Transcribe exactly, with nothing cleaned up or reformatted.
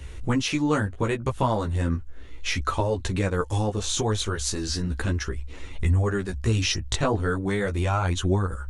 When she learnt what had befallen him, she called together all the sorceresses in the country, in order that they should tell her where the eyes were.